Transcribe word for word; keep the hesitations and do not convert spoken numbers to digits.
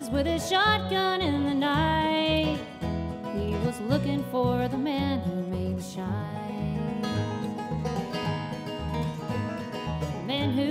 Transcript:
with his shotgun in the night. He was looking for the man who made the shine. Men who